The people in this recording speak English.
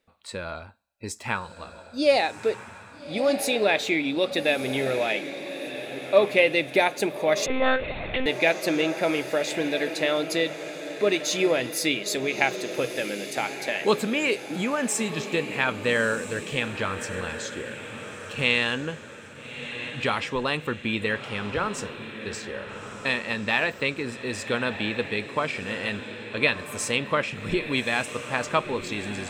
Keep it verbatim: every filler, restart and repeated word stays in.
to his talent level. Yeah, but U N C last year, you looked at them and you were like, okay, they've got some question marks, and they've got some incoming freshmen that are talented, but it's U N C, so we have to put them in the top ten. Well, to me, U N C just didn't have their, their Cam Johnson last year. Can Joshua Langford be their Cam Johnson this year? And, and that, I think, is, is going to be the big question. And, and again, it's the same question we, we've asked the past couple of seasons is,